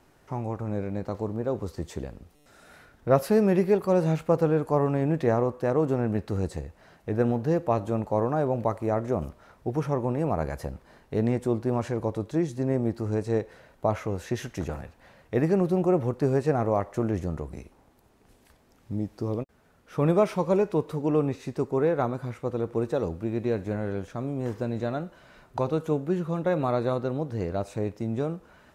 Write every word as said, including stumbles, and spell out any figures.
সংগঠনের নেতাকর্মীরা উপস্থিত ছিলেন। রাজশাহী মেডিকেল কলেজ হাসপাতালের করোনা ইউনিটে আরও তেরো জনের মৃত্যু হয়েছে। এদের মধ্যে পাঁচজন করোনা এবং বাকি আটজন উপসর্গ নিয়ে মারা গেছেন। এ নিয়ে চলতি মাসের গত ত্রিশ দিনে মৃত্যু হয়েছে পাঁচশো ছেষট্টি জনের। এদিকে নতুন করে ভর্তি হয়েছেন আরও আটচল্লিশ জন রোগী। মৃত্যু হবে শনিবার সকালে তথ্যগুলো নিশ্চিত করে রামেক হাসপাতালের পরিচালক ব্রিগেডিয়ার জেনারেল শামীম মেজদানী জানান, গত চব্বিশ ঘন্টায় মারা যাওয়াদের মধ্যে রাজশাহীর তিনজন,